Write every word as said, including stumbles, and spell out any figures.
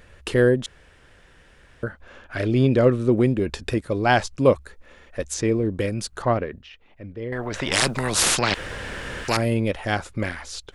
carriage. I leaned out of the window to take a last look at Sailor Ben's cottage, and there was the Admiral's flag flying at half-mast.